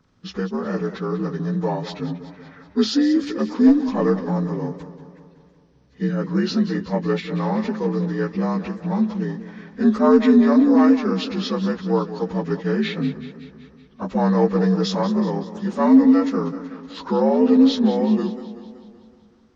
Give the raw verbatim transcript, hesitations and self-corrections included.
newspaper editor living in Boston, received a cream-colored envelope. He had recently published an article in the Atlantic Monthly encouraging young writers to submit work for publication. Upon opening this envelope, he found a letter scrawled in a small loop.